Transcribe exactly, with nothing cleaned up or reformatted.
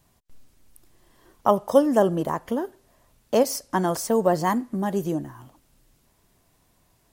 El Coll del Miracle és en el seu vessant meridional.